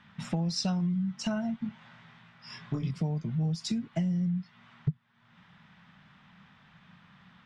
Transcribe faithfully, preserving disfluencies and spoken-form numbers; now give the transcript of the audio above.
For some time, waiting for the wars to end.